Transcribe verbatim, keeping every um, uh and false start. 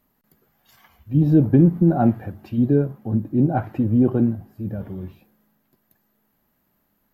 Diese binden an Peptide und inaktivieren sie dadurch.